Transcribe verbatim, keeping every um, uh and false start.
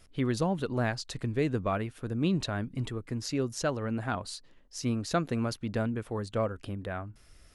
He resolved at last to convey the body for the meantime into a concealed cellar in the house, seeing something must be done before his daughter came down.